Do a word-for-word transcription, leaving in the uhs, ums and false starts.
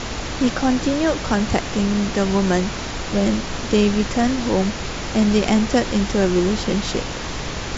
He continued contacting the woman when they returned home and they entered into a relationship.